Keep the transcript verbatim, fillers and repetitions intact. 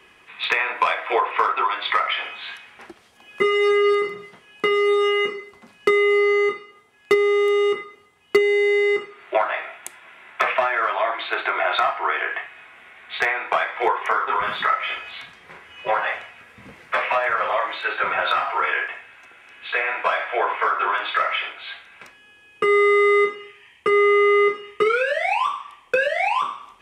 Stand by for further instructions. Warning. The fire alarm system has operated. Stand by for further instructions. Warning. The fire alarm system has operated. Stand by for further instructions.